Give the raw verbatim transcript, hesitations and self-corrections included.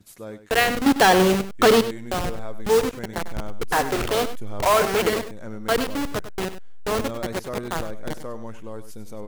प्रारंभिक तालीम करीब और middle Now I started like I started martial arts since I